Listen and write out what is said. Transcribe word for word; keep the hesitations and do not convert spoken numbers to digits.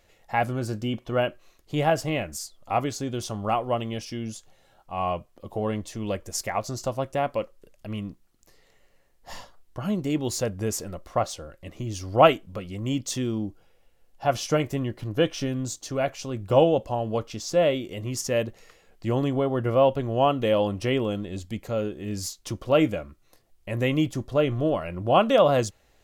have him as a deep threat. He has hands. Obviously, there's some route running issues, uh, according to like the scouts and stuff like that. But I mean, Brian Daboll said this in the presser, and he's right. But you need to have strength in your convictions to actually go upon what you say. And he said the only way we're developing Wan'Dale and Jalen is because is to play them, and they need to play more. And Wan'Dale has